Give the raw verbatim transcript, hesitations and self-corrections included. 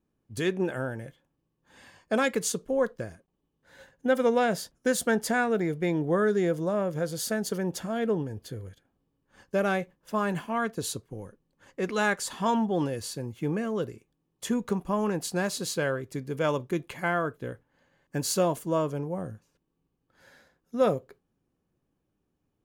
didn't earn it. And I could support that. Nevertheless, this mentality of being worthy of love has a sense of entitlement to it that I find hard to support. It lacks humbleness and humility, two components necessary to develop good character and self-love and worth. Look,